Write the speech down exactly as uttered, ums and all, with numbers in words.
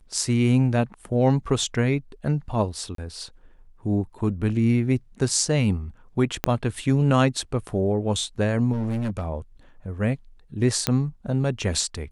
seeing that form prostrate and pulseless, who could believe it the same which but a few nights before was there moving about, erect, lissom, and majestic?